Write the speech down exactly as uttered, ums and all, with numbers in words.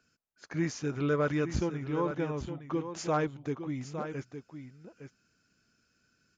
Scrisse delle variazioni di organo su God Save the Queen e